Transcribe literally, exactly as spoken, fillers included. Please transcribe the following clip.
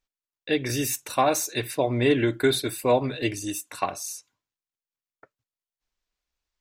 Exist-trace est formé le que se forme exist-trace.